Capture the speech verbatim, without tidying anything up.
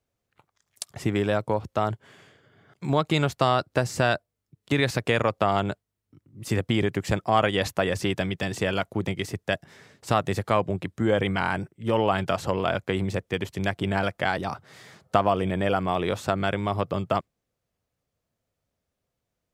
siviilejä kohtaan. Mua kiinnostaa tässä kirjassa kerrotaan siitä piirityksen arjesta ja siitä, miten siellä kuitenkin sitten saatiin se kaupunki pyörimään jollain tasolla, jotka ihmiset tietysti näki nälkää ja tavallinen elämä oli jossain määrin mahdotonta.